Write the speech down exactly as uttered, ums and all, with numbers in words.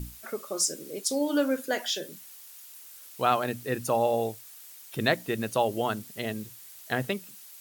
microcosm. It's all a reflection. Wow. And it, it's all connected and it's all one. And, and I think